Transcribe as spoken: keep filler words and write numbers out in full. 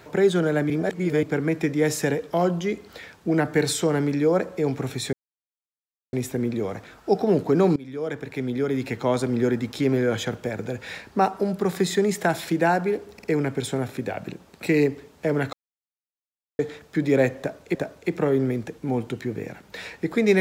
Preso nella mia vita mi permette di essere oggi una persona migliore e un professionista migliore, o comunque non migliore perché migliore di che cosa, migliore di chi è meglio lasciar perdere, ma un professionista affidabile e una persona affidabile, che è una cosa più diretta e probabilmente molto più vera. E quindi